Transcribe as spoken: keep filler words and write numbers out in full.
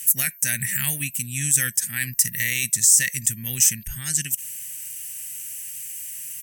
reflect on how we can use our time today to set into motion positive